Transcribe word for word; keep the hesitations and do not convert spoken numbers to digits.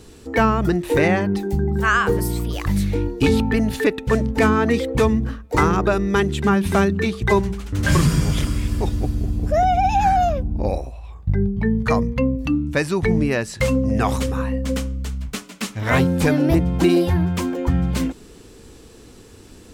Damenpferd, braves Pferd. Ich bin fit und gar nicht dumm, aber manchmal fall ich um. Oh. Komm, versuchen wir es nochmal. Reite mit mir